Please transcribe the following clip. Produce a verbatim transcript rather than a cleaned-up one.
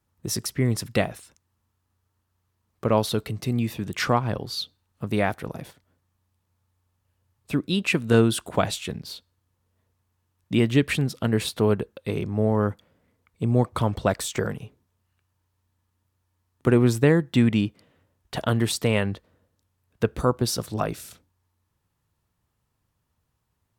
this experience of death, but also continue through the trials of the afterlife? Through each of those questions, the Egyptians understood a more, a more complex journey. But it was their duty to understand the purpose of life.